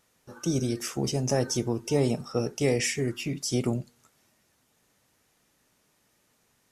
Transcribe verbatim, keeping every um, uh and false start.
弟弟出现在几部电影和电视剧集中。